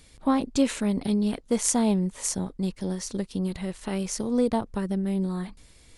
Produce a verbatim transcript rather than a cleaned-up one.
Quite different and yet the same, thought Nicholas, looking at her face all lit up by the moonlight.